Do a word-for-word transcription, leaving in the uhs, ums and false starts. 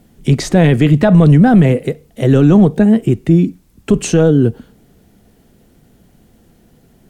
et que c'était un véritable monument, mais elle a longtemps été toute seule.